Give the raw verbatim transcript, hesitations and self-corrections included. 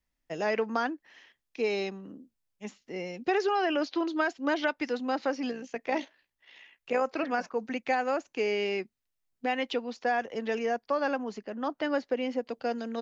el Iron Man, que mm, este, pero es uno de los tunes más, más rápidos, más fáciles de sacar que otros más complicados que me han hecho gustar en realidad toda la música. No tengo experiencia tocando, no